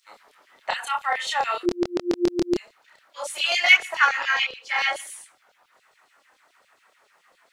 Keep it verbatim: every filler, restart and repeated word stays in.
That's all for the show. We'll see you next time, I H S.